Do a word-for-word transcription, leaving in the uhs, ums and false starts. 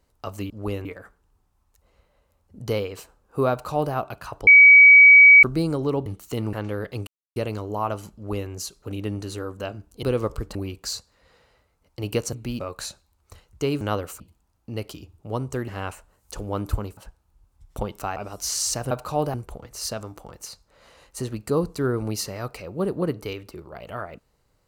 of the win here. Dave, who I've called out a couple for being a little bit thin tender and getting a lot of wins when he didn't deserve them. A bit of a pretend weeks. And he gets a beat, folks. Dave, another Nikki, one thirty and a half to one twenty-five point five. About seven. I've called out points, seven points. It says we go through and we say, okay, what did, what did Dave do right? All right.